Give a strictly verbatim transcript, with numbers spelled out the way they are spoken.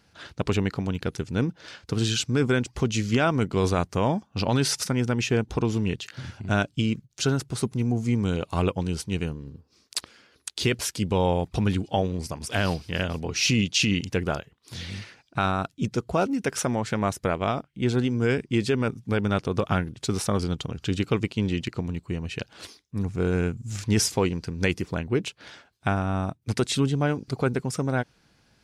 na poziomie komunikatywnym, to przecież my wręcz podziwiamy go za to, że on jest w stanie z nami się porozumieć. Mhm. I w żaden sposób nie mówimy, ale on jest, nie wiem, kiepski, bo pomylił on znam z e, nie? Albo si, ci i tak dalej. Mhm. A, I dokładnie tak samo się ma sprawa, jeżeli my jedziemy, dajmy na to, do Anglii, czy do Stanów Zjednoczonych, czy gdziekolwiek indziej, gdzie komunikujemy się w, w nie swoim tym native language, a, no to ci ludzie mają dokładnie taką samą reakcję.